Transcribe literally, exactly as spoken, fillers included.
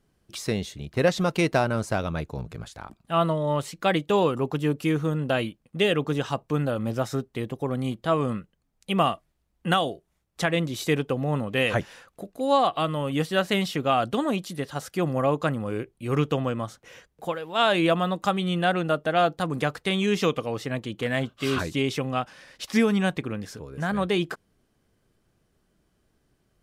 選手に寺島啓太アナウンサーがマイクを向けました。あのしっかりとろくじゅうきゅうふん台でろくじゅうはっぷん台を目指すっていうところに多分今なおチャレンジしてると思うので、はい、ここはあの吉田選手がどの位置でたすきをもらうかにもよると思います。これは山の神になるんだったら多分逆転優勝とかをしなきゃいけないっていうシチュエーションが必要になってくるんです、はい、そうですね、なので